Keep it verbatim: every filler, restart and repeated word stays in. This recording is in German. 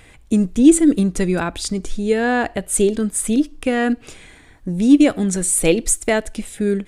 In diesem Interviewabschnitt hier erzählt uns Silke, wie wir unser Selbstwertgefühl